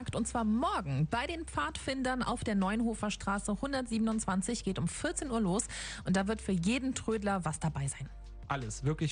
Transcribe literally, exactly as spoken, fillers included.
Und zwar morgen bei den Pfadfindern auf der Neunhofer Straße hundertsiebenundzwanzig, geht um vierzehn Uhr los und da wird für jeden Trödler was dabei sein. Alles, wirklich.